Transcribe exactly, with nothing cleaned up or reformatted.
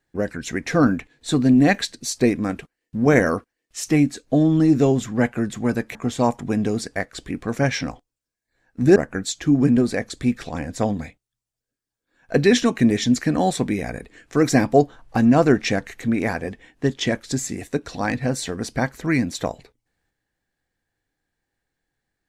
records returned. So the next statement, where, states only those records where the Microsoft Windows X P Professional. This records to Windows X P clients only. Additional conditions can also be added. For example, another check can be added that checks to see if the client has Service Pack three installed.